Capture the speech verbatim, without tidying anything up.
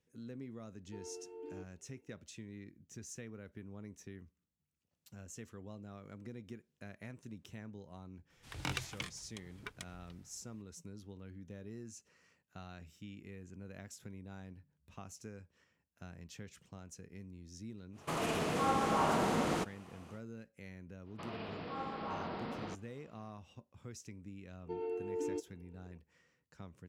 let me rather just uh, take the opportunity to say what I've been wanting to uh, say for a while now. I'm going to get uh, Anthony Campbell on the show soon. Um, some listeners will know who that is. Uh, he is another Acts twenty-nine pastor uh, and church planter in New Zealand, friend and brother, and uh, we'll get him on uh, because they are ho- hosting the um, the next Acts twenty-nine conference